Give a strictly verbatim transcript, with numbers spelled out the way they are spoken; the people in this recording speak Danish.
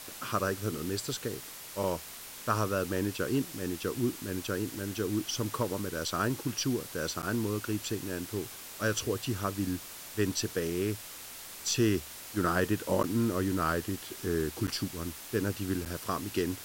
har der ikke været noget mesterskab, og der har været manager ind, manager ud, manager ind, manager ud, som kommer med deres egen kultur, deres egen måde at gribe tingene an på, og jeg tror, de har ville vende tilbage til United-ånden og United-kulturen. Den har de ville have frem igen,